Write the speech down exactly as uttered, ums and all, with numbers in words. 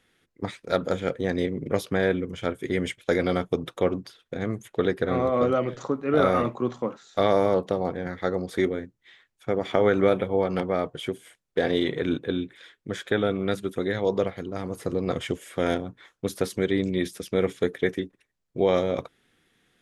مح- ابقى شا... يعني راس مال ومش عارف ايه، مش محتاج ان انا اخد كارد، فاهم في كل الكلام ده. ف اه لا، ما تاخد ابعد عن اه الكروت خالص. اه طبعا يعني حاجة مصيبة يعني. فبحاول بقى اللي هو انا بقى بشوف يعني ال- المشكلة اللي الناس بتواجهها واقدر احلها، مثلا انا اشوف آه، مستثمرين يستثمروا في فكرتي، واقنعهم